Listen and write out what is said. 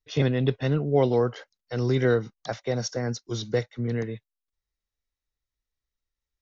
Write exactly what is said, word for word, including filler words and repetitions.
He became an independent warlord and leader of Afghanistan's Uzbek community.